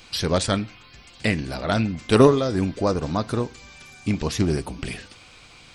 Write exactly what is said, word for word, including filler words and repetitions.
se basan en la gran trola de un cuadro macro imposible de cumplir.